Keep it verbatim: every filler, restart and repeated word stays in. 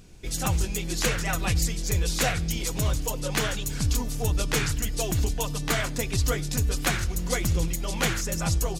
Talk to niggas head out like seats in a sack. Yeah, one for the money, two for the base, three fours for Buster Brown. Take it straight to the face with grace. Don't need no mace as I stroll